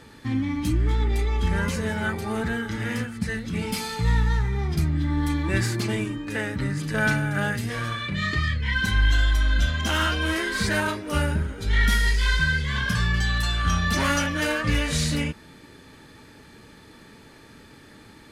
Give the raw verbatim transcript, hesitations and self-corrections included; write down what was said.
Cause then I wouldn't have to eat this meat that is tired. I wish I was one of your sheep.